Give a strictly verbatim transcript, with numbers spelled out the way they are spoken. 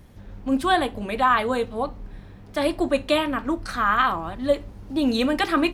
มึงช่วยอะไรกูไม่ได้เว้ยเพราะว่าจะให้กูไปแก้นัดลูกค้าเหรอเลยอย่างนี้มันก็ทำให้